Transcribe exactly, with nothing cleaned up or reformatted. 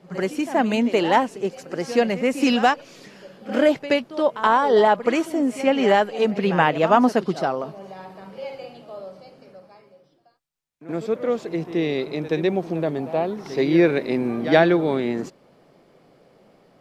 precisamente las expresiones de Silva respecto a la presencialidad en primaria. Vamos a escucharlo. Nosotros este, entendemos fundamental seguir en diálogo en